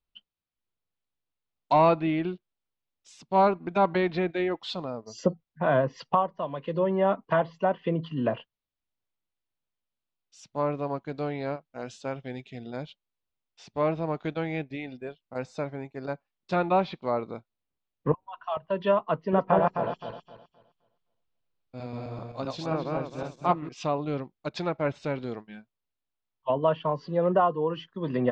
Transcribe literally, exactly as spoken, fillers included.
A değil. Spar bir daha B C D'yi okusana abi. Sp he, Sparta, Makedonya, Persler, Fenikililer. Sparta, Makedonya, Persler, Fenikeliler. Sparta, Makedonya değildir. Persler, Fenikeliler. Bir tane daha şık vardı. Roma, Kartaca, Atina, Persler. Ee, Atina, Persler. Abi sallıyorum. Atina, Persler diyorum ya. Vallahi şansın yanında doğru şıkkı bildin.